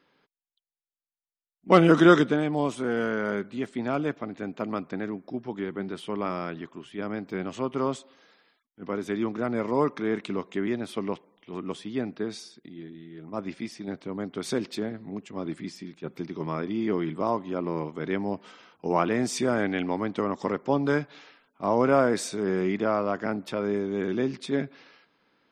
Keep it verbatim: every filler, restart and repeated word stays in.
Bueno, yo creo que tenemos eh, diez finales para intentar mantener un cupo que depende sola y exclusivamente de nosotros. Me parecería un gran error creer que los que vienen son los, los, los siguientes, y, y el más difícil en este momento es Elche, mucho más difícil que Atlético de Madrid o Bilbao, que ya los veremos, o Valencia en el momento que nos corresponde. Ahora es eh, ir a la cancha de, de Elche,